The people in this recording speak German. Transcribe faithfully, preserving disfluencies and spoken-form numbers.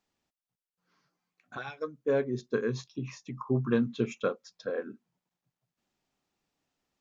Arenberg ist der östlichste Koblenzer Stadtteil.